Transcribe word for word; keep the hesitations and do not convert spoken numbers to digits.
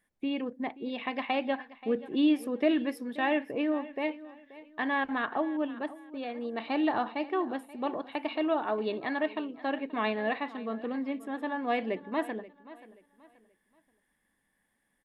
كتير وتنقي حاجة حاجة وتقيس وتلبس ومش عارف ايه وبتاع. انا مع اول بس يعني محل او حاجة وبس بلقط حاجة حلوة، او يعني انا رايحة لتارجت معين، انا رايحة عشان بنطلون جينز مثلا وايد ليج مثلا،